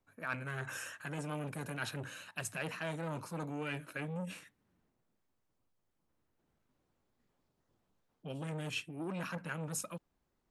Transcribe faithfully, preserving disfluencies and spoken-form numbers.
يعني انا انا لازم اعمل كده تاني عشان استعيد حاجه كده مكسوره جوايا، فاهمني؟ والله ماشي، وقول لي حتى يا عم بس